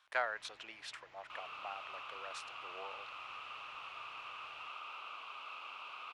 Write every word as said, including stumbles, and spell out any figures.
Guards, at least, were not gone mad like the rest of the world.